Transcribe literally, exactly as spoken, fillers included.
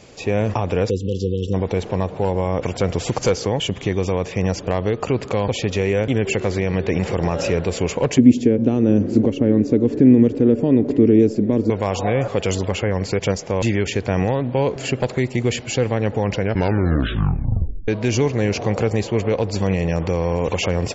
Adres to jest bardzo ważne, bo to jest ponad połowa procentu sukcesu, szybkiego załatwienia sprawy. Krótko, co się dzieje i my przekazujemy te informacje do służb. Oczywiście dane zgłaszającego, w tym numer telefonu, który jest bardzo ważny, chociaż zgłaszający często dziwił się temu, bo w przypadku jakiegoś przerwania połączenia mamy dyżurny już konkretnej służby odzwonienia do zgłaszającego.